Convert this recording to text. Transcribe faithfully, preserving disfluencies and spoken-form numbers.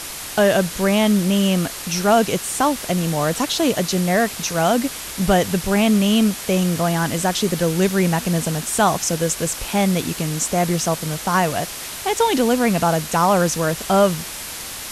a, a brand name drug itself anymore. It's actually a generic drug, but the brand name thing going on is actually the delivery mechanism itself. So this this pen that you can stab yourself in the thigh with, and it's only delivering about a dollar's worth of